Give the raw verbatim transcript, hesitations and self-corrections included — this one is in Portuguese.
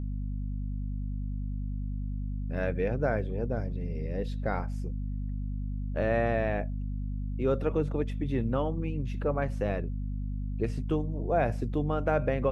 É verdade, verdade. É escasso. É... E outra coisa que eu vou te pedir, não me indica mais sério. Porque se tu, ué, se tu mandar bem, igual